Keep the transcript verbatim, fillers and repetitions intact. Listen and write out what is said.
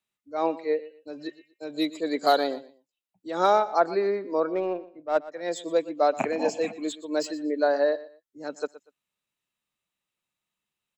गांव के नजदीक नजदीक से दिखा रहे हैं। यहाँ अर्ली मॉर्निंग की बात करें, सुबह की बात करें, जैसे ही पुलिस को मैसेज मिला है यहाँ तक